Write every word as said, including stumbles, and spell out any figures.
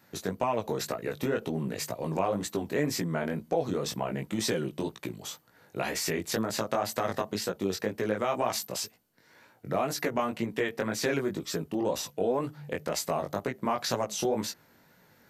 Sitten palkoista ja työtunneista on valmistunut ensimmäinen pohjoismainen kyselytutkimus. Lähes seitsemänsataa startupissa työskentelevää vastasi. Danske Bankin teettämän selvityksen tulos on, että startupit maksavat Suomessa